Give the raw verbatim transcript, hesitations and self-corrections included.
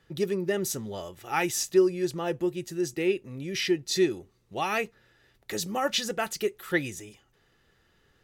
giving them some love. I still use MyBookie to this date, and you should too. Why? Because March is about to get crazy.